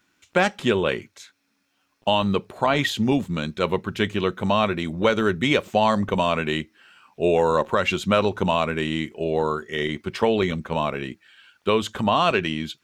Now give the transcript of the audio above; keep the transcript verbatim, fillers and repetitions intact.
speculate on the price movement of a particular commodity, whether it be a farm commodity or a precious metal commodity or a petroleum commodity. Those commodities